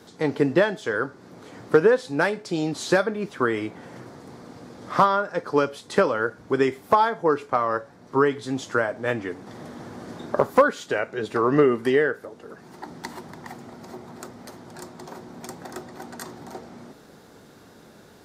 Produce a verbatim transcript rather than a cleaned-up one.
and condenser for this nineteen seventy-three Hahn Eclipse tiller with a five horsepower Briggs and Stratton engine. Our first step is to remove the air filter.